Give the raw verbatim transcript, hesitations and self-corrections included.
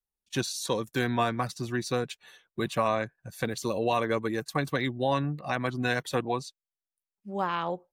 just sort of doing my master's research, which I finished a little while ago. But yeah, twenty twenty-one, I imagine the episode was. Wow.